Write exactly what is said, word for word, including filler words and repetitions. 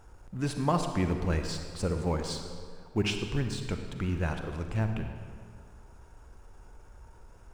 "This must be the place," said a voice, which the prince took to be that of the captain.